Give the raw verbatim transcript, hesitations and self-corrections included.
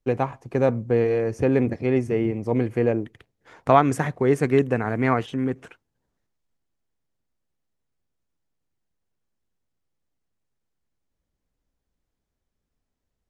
لتحت كده بسلم داخلي زي نظام الفيلل. طبعا مساحة كويسة جدا على مية وعشرين متر.